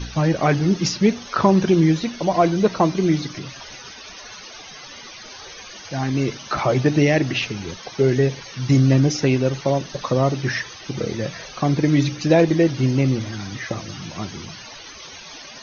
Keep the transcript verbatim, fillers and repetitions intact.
Hayır, albümün ismi Country Music ama albümde Country Music yok. Yani kayda değer bir şey yok. Böyle dinleme sayıları falan o kadar düşüktü böyle. Country müzikçiler bile dinlemiyor yani şu an albümü.